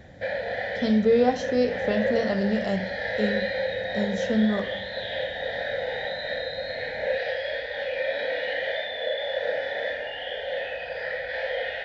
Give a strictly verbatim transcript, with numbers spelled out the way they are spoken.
Canberra Street, Franklin Avenue and Ancient Road.